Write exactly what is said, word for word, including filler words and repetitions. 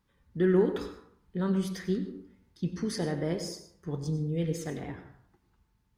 De l'autre, l'industrie, qui pousse à la baisse pour diminuer les salaires.